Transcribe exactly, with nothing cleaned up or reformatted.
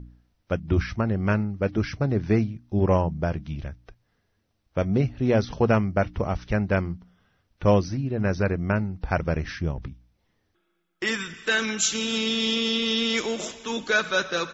و دشمن من و دشمن وی او را برگیرد. و مهری از خودم بر تو افکندم تا زیر نظر من پرورش یابی. اذ تمشی اختك فتقول